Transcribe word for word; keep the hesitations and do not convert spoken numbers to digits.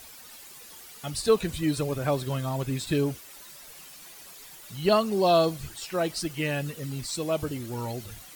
I'm still confused on what the hell's going on with these two. Young love strikes again in the celebrity world.